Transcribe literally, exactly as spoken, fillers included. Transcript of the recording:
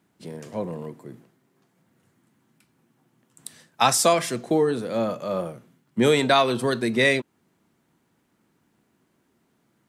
Again, hold on real quick. I saw Shakur's uh, uh, million dollars worth of game.